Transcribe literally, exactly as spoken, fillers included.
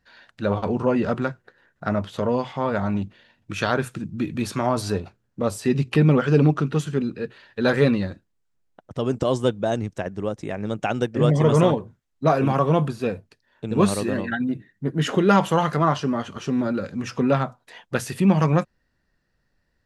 لو هقول رأيي قبلك، انا بصراحة يعني مش عارف بي- بي- بيسمعوها ازاي. بس هي دي الكلمة الوحيدة اللي ممكن توصف ال- الاغاني يعني. طب انت قصدك بانهي بتاعت دلوقتي؟ يعني ما انت عندك دلوقتي مثلا المهرجانات. لا، ال- المهرجانات بالذات. بص المهرجانات. يعني م- مش كلها بصراحة كمان، عشان عشان ما- مش كلها. بس في مهرجانات